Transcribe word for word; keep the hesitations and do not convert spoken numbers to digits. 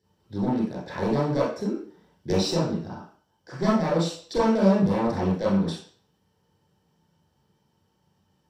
누굽니까? 다윗왕 같은 메시아입니다. 그가 바로 십자가에 매어 달렸다는 것입니다.